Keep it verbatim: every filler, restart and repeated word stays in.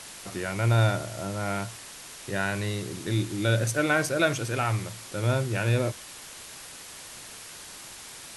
يعني انا انا يعني ال- ال- الاسئله اللي انا عايز اسالها مش اسئله عامه، تمام يعني.